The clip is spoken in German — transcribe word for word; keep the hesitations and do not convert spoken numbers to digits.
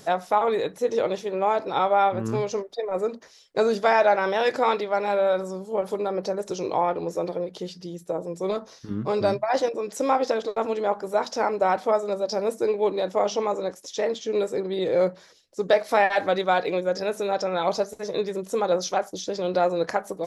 Erfahrung, die erzähle ich auch nicht vielen Leuten, aber jetzt, wo Mhm. wir schon beim Thema sind. Also ich war ja da in Amerika und die waren ja da so voll fundamentalistisch und oh, du musst Sonntag in die Kirche, dies, das und so, ne? Mhm. Und dann Mhm. war ich in so einem Zimmer, habe ich da geschlafen, wo die mir auch gesagt haben, da hat vorher so eine Satanistin gewohnt und die hat vorher schon mal so ein Exchange-Student, das irgendwie äh, so backfired, weil die war halt irgendwie Satanistin und hat dann auch tatsächlich in diesem Zimmer, das ist schwarz gestrichen und da so eine Katze